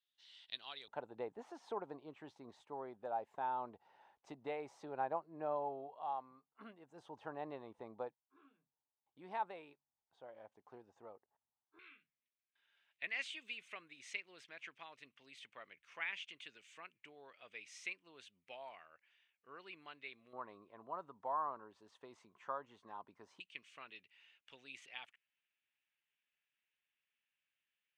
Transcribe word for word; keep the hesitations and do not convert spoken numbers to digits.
And audio cut of the day. This is sort of an interesting story that I found today, Sue, and I don't know um, if this will turn into anything, but you have a, sorry, I have to clear the throat. An S U V from the Saint Louis Metropolitan Police Department crashed into the front door of a Saint Louis bar early Monday morning, and one of the bar owners is facing charges now because he confronted police after